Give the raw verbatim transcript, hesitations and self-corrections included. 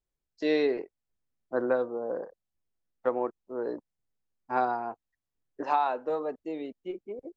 जे मतलब प्रमोट। हाँ हाँ, दो बच्चे वीची की